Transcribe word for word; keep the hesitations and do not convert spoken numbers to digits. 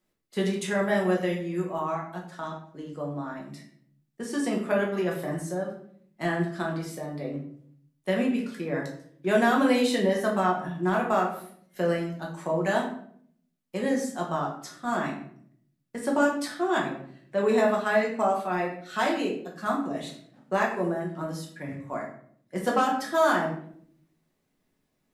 to determine whether you are a top legal mind. This is incredibly offensive and condescending. Let me be clear. Your nomination is about not about filling a quota. It is about time. It's about time that we have a highly qualified, highly accomplished Black woman on the Supreme Court. It's about time